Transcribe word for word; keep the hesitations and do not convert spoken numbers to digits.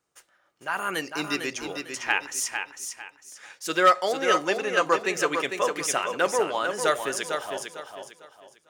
not on an not individual, on an individual task. task. So there are only so there a limited only number of things that we can focus on. Number one is our physical health.